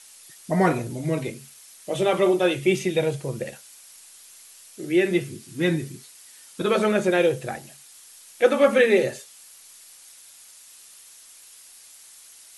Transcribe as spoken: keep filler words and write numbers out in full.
Vamos al game, vamos al game. Va a ser una pregunta difícil de responder. Bien difícil, bien difícil. Esto va a ser un escenario extraño. ¿Qué tú preferirías?